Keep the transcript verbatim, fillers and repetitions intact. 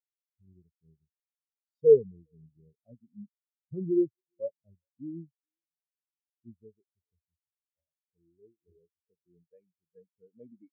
Let me get a flavor. So amazing good. I could eat hundreds, but I do reserve it for Christmas. Absolutely. I just have to invent to think. So maybe the